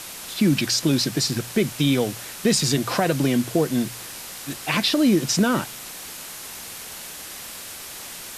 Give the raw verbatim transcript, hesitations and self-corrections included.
huge exclusive. This is a big deal. This is incredibly important. Actually, it's not.